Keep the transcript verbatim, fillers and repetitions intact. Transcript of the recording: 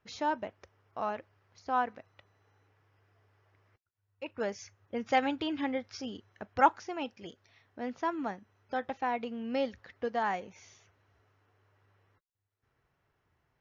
sherbet or sorbet. It was in seventeen hundred C approximately when someone thought of adding milk to the ice.